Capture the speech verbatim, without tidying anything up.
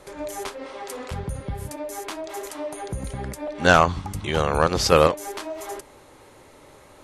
Now, you're going to run the setup.